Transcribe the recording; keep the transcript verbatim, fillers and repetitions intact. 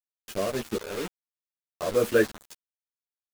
Schade für euch. Aber vielleicht